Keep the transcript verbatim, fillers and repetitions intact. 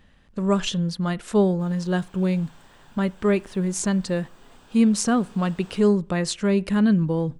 The Russians might fall on his left wing, might break through his centre. He himself might be killed by a stray cannonball.